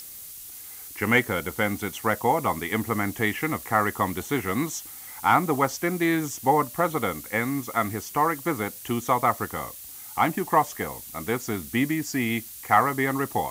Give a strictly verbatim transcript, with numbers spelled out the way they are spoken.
Jamaica defends its record on the implementation of CARICOM decisions, and the West Indies board president ends an historic visit to South Africa. I'm Hugh Crosskill, and this is B B C Caribbean Report.